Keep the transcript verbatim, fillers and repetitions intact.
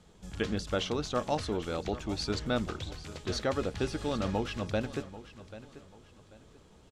Fitness specialists are also available to assist members. Discover the physical and emotional benefit